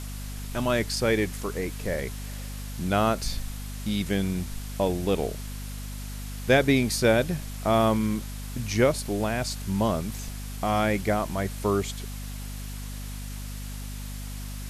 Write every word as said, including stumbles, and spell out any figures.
Am I excited for eight K? Not even a little. That being said, um, just last month, I got my first